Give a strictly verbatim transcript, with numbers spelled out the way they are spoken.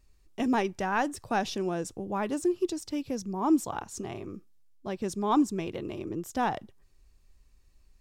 And my dad's question was, well, why doesn't he just take his mom's last name? Like his mom's maiden name instead?